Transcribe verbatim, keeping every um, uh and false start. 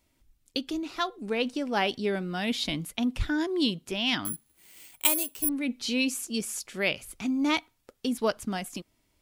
It can help regulate your emotions and calm you down. And it can reduce your stress. And that is what's most important.